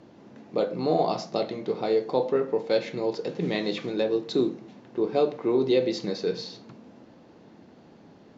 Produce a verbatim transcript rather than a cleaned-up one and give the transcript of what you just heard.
but more are starting to hire corporate professionals at the management level too to help grow their businesses